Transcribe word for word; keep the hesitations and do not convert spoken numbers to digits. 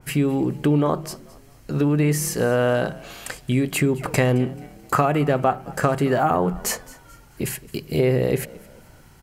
If you do not do this, uh, YouTube can cut it about cut it out if if